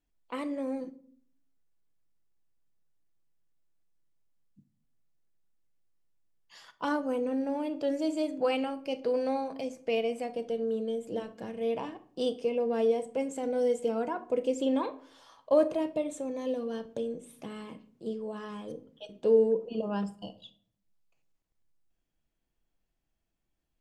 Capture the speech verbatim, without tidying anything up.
Ah, no. Ah, bueno, no, entonces es bueno que tú no esperes a que termines la carrera y que lo vayas pensando desde ahora, porque si no, otra persona lo va a pensar igual que tú y lo va a hacer.